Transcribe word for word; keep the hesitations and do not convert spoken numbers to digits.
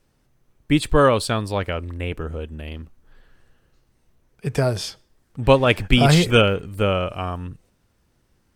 Beachboro sounds like a neighborhood name. It does. But like beach, uh, he, the the um,